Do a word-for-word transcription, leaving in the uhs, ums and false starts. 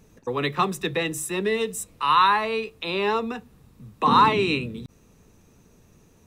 When it comes to Ben Simmons, I am buying.